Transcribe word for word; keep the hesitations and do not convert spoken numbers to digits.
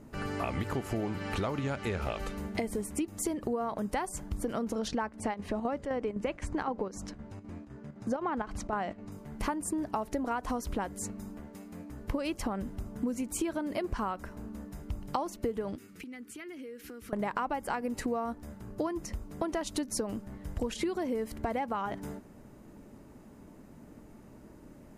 Am Mikrofon Claudia Erhardt. Es ist siebzehn Uhr und das sind unsere Schlagzeilen für heute, den sechsten August. Sommernachtsball. Tanzen auf dem Rathausplatz. Poeton. Musizieren im Park. Ausbildung. Finanzielle Hilfe von der Arbeitsagentur. Und Unterstützung. Broschüre hilft bei der Wahl.